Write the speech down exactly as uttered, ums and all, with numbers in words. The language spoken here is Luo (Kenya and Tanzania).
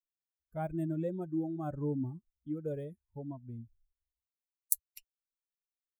Kar neno lee maduong' mar Roma yudore Homa Bay.